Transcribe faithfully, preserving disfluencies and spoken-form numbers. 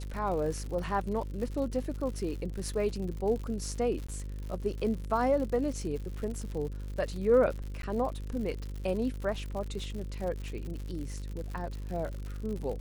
Allied powers will have not little difficulty in persuading the Balkan states of the inviolability of the principle that Europe cannot permit any fresh partition of territory in the East without her approval.